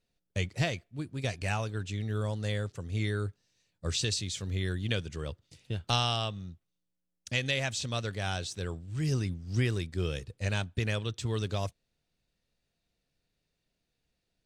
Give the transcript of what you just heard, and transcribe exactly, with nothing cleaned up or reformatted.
Hey, hey, we, we got Gallagher Junior on there from here, or Sissies from here. You know the drill. Yeah. Um, and they have some other guys that are really, really good. And I've been able to tour the golf